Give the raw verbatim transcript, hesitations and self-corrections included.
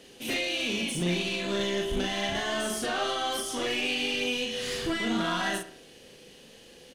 Feeds me with manna so sweet when my